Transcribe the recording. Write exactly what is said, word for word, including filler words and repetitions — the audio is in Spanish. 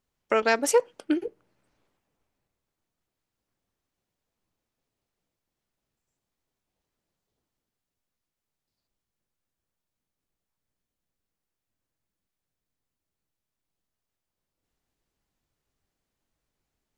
Programación. Ujú.